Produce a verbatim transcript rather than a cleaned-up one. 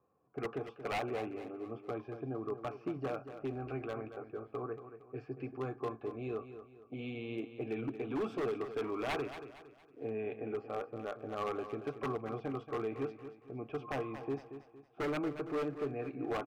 Creo que Australia y en algunos países en Europa sí ya tienen reglamentación sobre ese tipo de contenido. Y el, el uso de los celulares eh, en los en, la, en adolescentes, por lo menos en los colegios, en muchos países solamente pueden tener, o